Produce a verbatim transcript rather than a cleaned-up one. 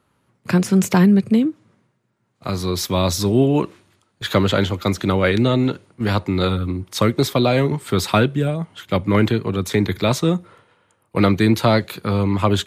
Kannst du uns dahin mitnehmen? Also es war so, ich kann mich eigentlich noch ganz genau erinnern, wir hatten eine Zeugnisverleihung fürs Halbjahr, ich glaube neunte oder zehnte Klasse. Und an dem Tag ähm, habe ich